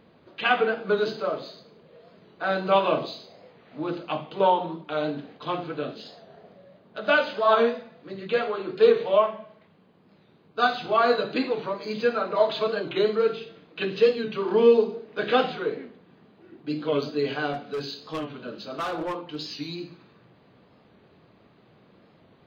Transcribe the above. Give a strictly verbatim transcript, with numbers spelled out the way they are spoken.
cabinet ministers and others with aplomb and confidence. And that's why, I mean, you get what you pay for. That's why the people from Eton and Oxford and Cambridge continue to rule the country, because they have this confidence. And I want to see